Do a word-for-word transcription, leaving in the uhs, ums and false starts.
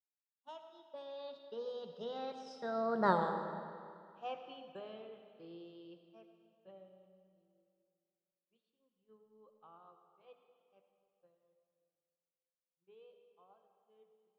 Happy birthday, dear Sona. Happy birthday, happy birthday. Wishing you a very happy birthday. May all good